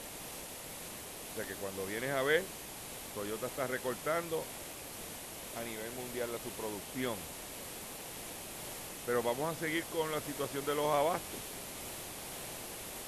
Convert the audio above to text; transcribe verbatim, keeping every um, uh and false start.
O sea que cuando vienes a ver, Toyota está recortando a nivel mundial la su producción. Pero vamos a seguir con la situación de los abastos.